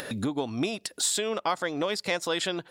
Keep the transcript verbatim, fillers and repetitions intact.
Google Meet soon offering noise cancellation